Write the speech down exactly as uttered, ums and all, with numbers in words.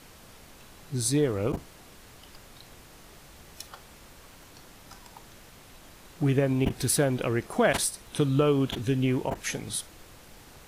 zero. We then need to send a request to load the new options.